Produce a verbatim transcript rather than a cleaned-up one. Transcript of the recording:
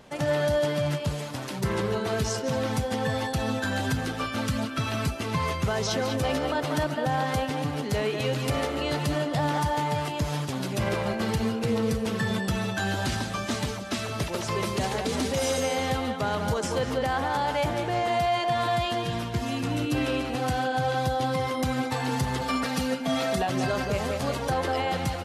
Và trong ánh mắt lấp lánh lời yêu thương yêu thương ai ngập ngừng. Mùa xuân đã đến bên em và mùa xuân đã đến bên anh thì thầm làm gió khẽ vuốt tóc em